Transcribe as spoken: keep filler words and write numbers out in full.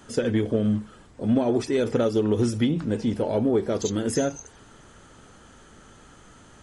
سأبيكم مو عوشت إيرترا زلو هزبي نتيجة عمو ويكاتو مأسيات